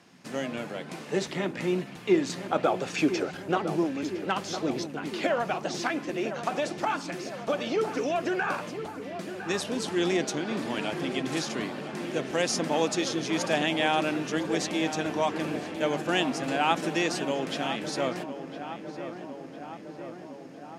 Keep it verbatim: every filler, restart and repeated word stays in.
Very nerve-wracking. This campaign is about the future, not rumors, not slings. I care about the sanctity of this process, whether you do or do not. This was really a turning point, I think, in history. The press and politicians used to hang out and drink whiskey at ten o'clock, and they were friends. And after this, it all changed. So.